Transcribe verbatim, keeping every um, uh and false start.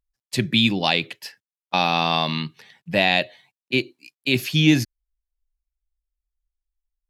to be liked. Um, that it, if he is